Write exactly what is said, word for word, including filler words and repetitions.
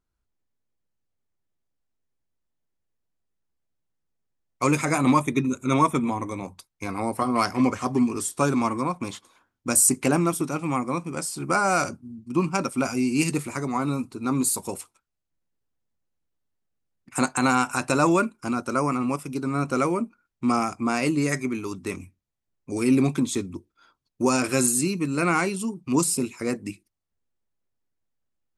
اقول لك حاجه، انا موافق جدا، انا موافق بالمهرجانات. يعني هو فعلا هم بيحبوا ستايل المهرجانات، ماشي. بس الكلام نفسه اتقال في المهرجانات بس بقى بدون هدف، لا يهدف لحاجه معينه تنمي الثقافه. انا انا اتلون انا اتلون انا موافق جدا ان انا اتلون مع مع ايه اللي يعجب اللي قدامي، وايه اللي ممكن يشده، واغذيه باللي انا عايزه وسط الحاجات دي.